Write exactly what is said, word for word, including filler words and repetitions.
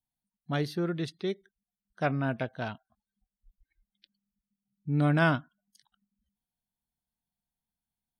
Mysuru district, Karnataka. ನೊಣ